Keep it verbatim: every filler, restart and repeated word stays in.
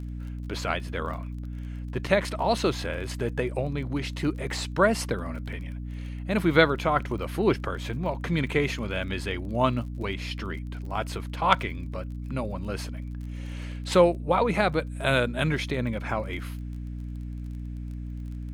besides their own. The text also says that they only wish to express their own opinion. And if we've ever talked with a foolish person, well, communication with them is a one-way street. Lots of talking, but no one listening. So while we have an understanding of how a